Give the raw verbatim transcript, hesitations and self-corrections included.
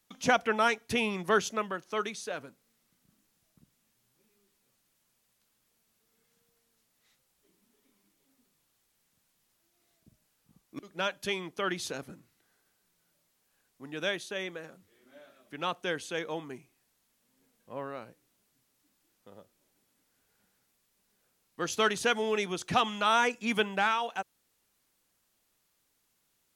chapter nineteen, verse number thirty-seven. Luke nineteen, thirty-seven. When you're there, say amen. Amen. If you're not there, say, oh me. All right. Uh-huh. Verse thirty-seven, when he was come nigh, even now at